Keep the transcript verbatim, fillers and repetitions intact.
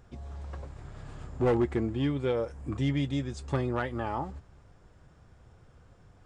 Well, we can view the D V D that's playing right now.